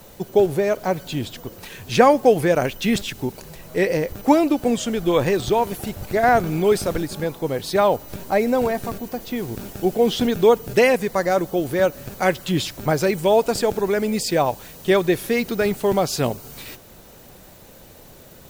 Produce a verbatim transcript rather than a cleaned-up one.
o cover artístico. Já o cover artístico, é, é, quando o consumidor resolve ficar no estabelecimento comercial, aí não é facultativo. O consumidor deve pagar o cover artístico, mas aí volta-se ao problema inicial, que é o defeito da informação.